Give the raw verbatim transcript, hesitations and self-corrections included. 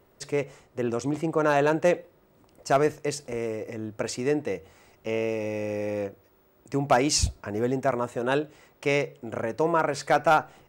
Es que del dos mil cinco en adelante Chávez es eh, el presidente eh, de un país a nivel internacional que retoma, rescata